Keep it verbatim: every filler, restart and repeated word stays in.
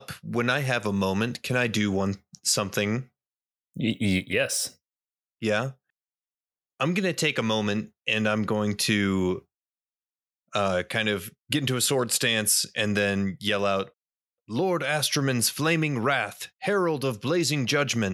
when I have a moment, can I do one something? Y- y- yes. Yeah. I'm going to take a moment and I'm going to uh, kind of get into a sword stance and then yell out, Lord Astraman's flaming wrath, herald of blazing judgment.